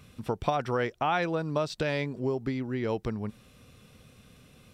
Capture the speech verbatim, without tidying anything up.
for Padre Island. Mustang will be reopened when